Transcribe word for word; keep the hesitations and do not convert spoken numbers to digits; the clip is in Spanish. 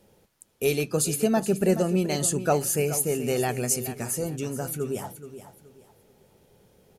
El ecosistema que predomina en su cauce es el de la clasificación Yunga fluvial.